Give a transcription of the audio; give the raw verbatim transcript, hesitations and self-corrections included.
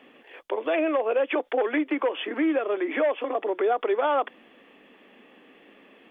protegen los derechos políticos, civiles, religiosos, la propiedad privada,